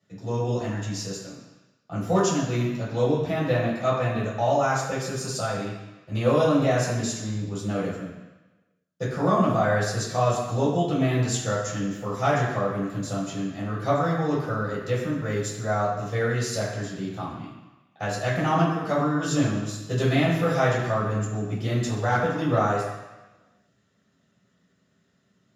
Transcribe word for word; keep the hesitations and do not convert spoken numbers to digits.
the global energy system. Unfortunately, a global pandemic upended all aspects of society, and the oil and gas industry was no different. The coronavirus has caused global demand destruction for hydrocarbon consumption, and recovery will occur at different rates throughout the various sectors of the economy. As economic recovery resumes, the demand for hydrocarbons will begin to rapidly rise